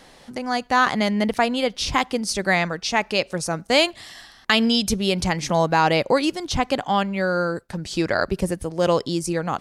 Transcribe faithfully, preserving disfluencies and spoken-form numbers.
something like that. And then, then if I need to check Instagram or check it for something, I need to be intentional about it, or even check it on your computer because it's a little easier not